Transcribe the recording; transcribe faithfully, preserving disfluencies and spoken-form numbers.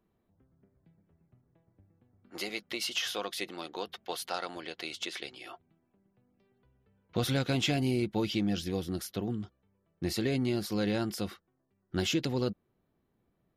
девять тысяч сорок седьмой год по старому летоисчислению. После окончания эпохи межзвездных струн население сларианцев насчитывало